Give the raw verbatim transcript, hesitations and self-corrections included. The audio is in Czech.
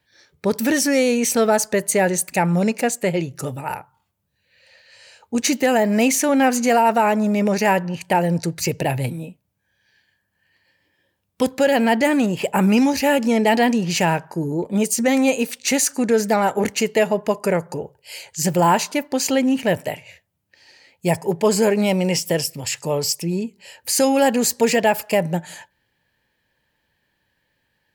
Potvrzuje její slova specialistka Monika Stehlíková. Učitelé nejsou na vzdělávání mimořádných talentů připraveni. Podpora nadaných a mimořádně nadaných žáků nicméně i v Česku doznala určitého pokroku, zvláště v posledních letech. Jak upozorňuje Ministerstvo školství, v souladu s požadavkem